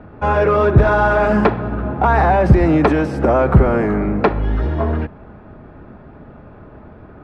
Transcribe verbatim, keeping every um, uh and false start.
I don't die. I asked and you just start crying.